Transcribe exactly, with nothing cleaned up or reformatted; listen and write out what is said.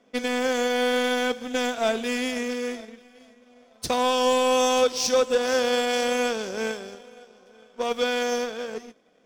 ابن علی تا شده و